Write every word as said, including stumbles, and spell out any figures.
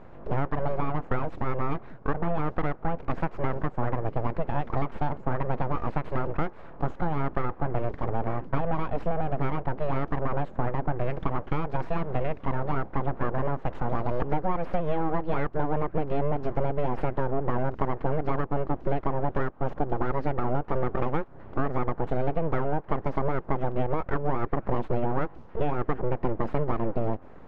यहाँ पर मिल जाएगा फाइल्स नाम है और भाई यहाँ पर आपको एक एसेट्स नाम का फोल्डर दिखेगा, ठीक है, एक अलग से फोल्डर दिखेगा एसेट्स नाम का, उसको यहाँ पर आपको डिलीट कर देना है। भाई मेरा इसलिए नहीं दिखा रहा क्योंकि यहाँ पर मैंने इस फोल्डर को डिलीट कर रखा है, जैसे आप डिलीट करोगे आपका जो प्रॉब्लम है फिक्स हो जाएगा। देखो यार इससे ये होगा कि आप लोगों ने अपने गेम में जितने भी एसेट है वो डाउनलोड कर रखे होंगे, जब आप उनको प्ले करोगे तो आपको उसको दोबारा से डाउनलोड करना पड़ेगा और ज़्यादा कुछ नहीं, लेकिन डाउनलोड करते समय आपका जो गेम है अब वो यहाँ पर क्रैश नहीं होगा, ये यहाँ पर हंड्रेड टेन परसेंट गारंटी है।